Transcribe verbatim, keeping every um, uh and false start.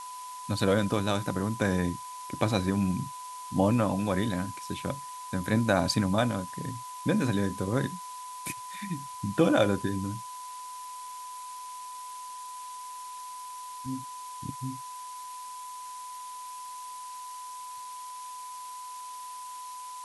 No se lo veo en todos lados esta pregunta de qué pasa si un mono o un gorila, qué sé yo, se enfrenta a sin humano, que ¿de dónde salió Víctor Roy? En todo lado lo estoy viendo.